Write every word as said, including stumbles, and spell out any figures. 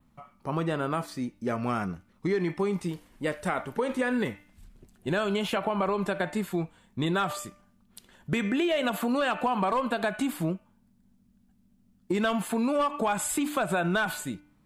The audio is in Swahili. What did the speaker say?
pamoja na nafsi ya mwana. Hiyo ni pointi ya tatu. Pointi ya nne inayoonyesha kwamba Roho Mtakatifu ni nafsi. Biblia inafunua ya kwamba Roho Mtakatifu inamfunua kwa sifa za nafsi.